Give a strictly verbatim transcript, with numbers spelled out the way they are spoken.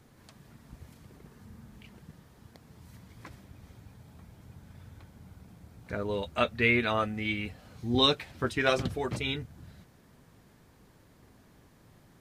Got a little update on the look for two thousand fourteen.